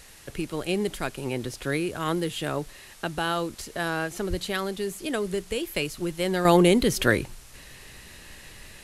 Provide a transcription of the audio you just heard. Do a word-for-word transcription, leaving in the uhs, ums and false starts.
people in the trucking industry on the show about uh, some of the challenges, you know, that they face within their own industry.